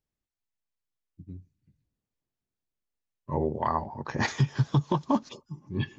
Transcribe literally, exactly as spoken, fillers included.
Mhm. Oh, wow, okay.